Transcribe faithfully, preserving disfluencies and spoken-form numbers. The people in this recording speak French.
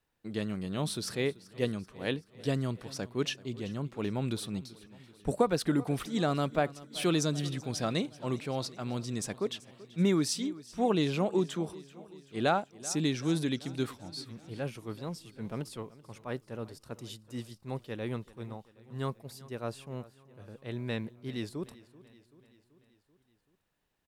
Gagnant-gagnant, ce serait gagnante pour elle, gagnante pour sa coach et gagnante pour les membres de son équipe. Pourquoi ? Parce que le conflit, il a un impact sur les individus concernés, en l'occurrence Amandine et sa coach, mais aussi pour les gens autour. Et là, c'est les joueuses de l'équipe de France. Et là, je reviens, si je peux me permettre, sur quand je parlais tout à l'heure de stratégie d'évitement qu'elle a eue en ne prenant ni en considération euh, elle-même et les autres.